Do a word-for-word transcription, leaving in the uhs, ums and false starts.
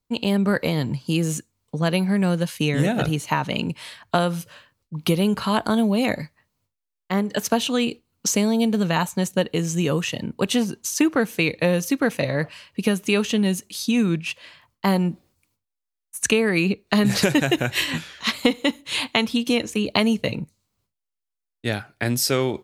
Amber in. He's letting her know the fear yeah. that he's having of getting caught unaware, and especially sailing into the vastness that is the ocean, which is super fair, uh, super fair because the ocean is huge and scary, and and he can't see anything. Yeah, and so